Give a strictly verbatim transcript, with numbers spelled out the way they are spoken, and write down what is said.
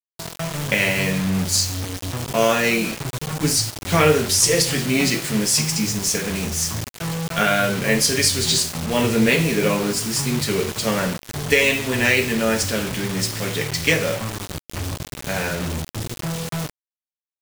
and I was kind of obsessed with music from the sixties and seventies. Um, and so this was just one of the many that I was listening to at the time. Then when Aidan and I started doing this project together, um,